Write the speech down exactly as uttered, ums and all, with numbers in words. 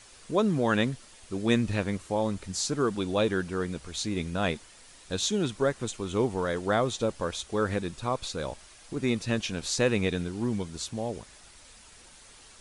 One morning, the wind having fallen considerably lighter during the preceding night, as soon as breakfast was over I roused up our square-headed topsail, with the intention of setting it in the room of the small one.